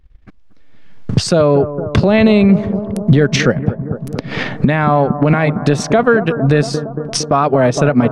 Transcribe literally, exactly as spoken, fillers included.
So planning your trip. Now, when I discovered this spot where I set up my